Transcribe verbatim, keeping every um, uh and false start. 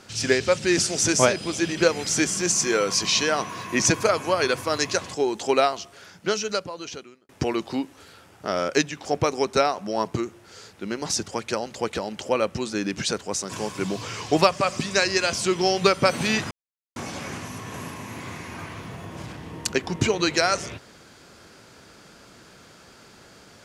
S'il n'avait pas payé son C C ouais. et posé l'I B avant le C C, c'est euh, cher. Et il s'est fait avoir, il a fait un écart trop, trop large. Bien joué de la part de Shadoun, pour le coup. Euh, et du coup, pas de retard, bon un peu. De mémoire, c'est trois quarante, trois quarante-trois, la pause, il est plus à trois cinquante, mais bon. On va pas pinailler la seconde, papy. Et coupure de gaz.